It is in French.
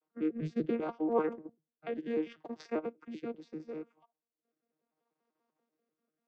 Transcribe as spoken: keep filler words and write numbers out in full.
Le musée de l'art wallon à Liège conserve plusieurs de ses œuvres.